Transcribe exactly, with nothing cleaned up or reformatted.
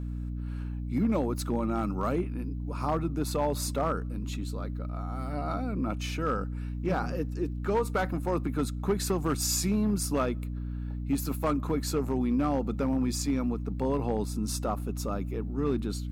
You know what's going on, right? And how did this all start? And she's like, I'm not sure. Yeah, it, it goes back and forth because Quicksilver seems like he's the fun Quicksilver we know, but then when we see him with the bullet holes and stuff, it's like, it really just